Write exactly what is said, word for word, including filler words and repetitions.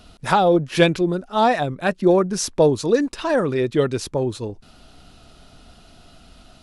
Now, gentlemen, I am at your disposal, entirely at your disposal.